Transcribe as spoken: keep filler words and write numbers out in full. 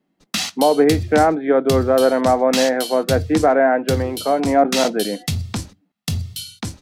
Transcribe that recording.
ما به هیچ رمز یا دور زدن موانع حفاظتی برای انجام این کار نیاز نداریم.